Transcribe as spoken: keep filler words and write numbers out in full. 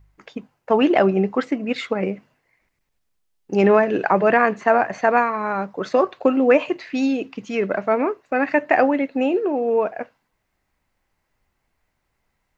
أكيد طويل قوي، يعني كورس كبير شوية. يعني هو عبارة عن سبع سبع كورسات، كل واحد فيه كتير بقى، فاهمة؟ فأنا خدت أول اتنين و